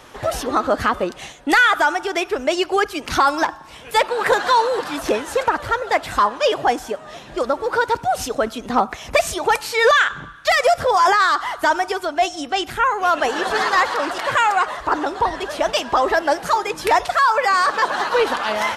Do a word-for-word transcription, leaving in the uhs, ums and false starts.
不喜欢喝咖啡，那咱们就得准备一锅菌汤了。在顾客购物之前，先把他们的肠胃唤醒。有的顾客他不喜欢菌汤，他喜欢吃辣，这就妥了。咱们就准备椅背套啊、围裙啊、手机套啊，把能包的全给包上，能套的全套上。为啥呀？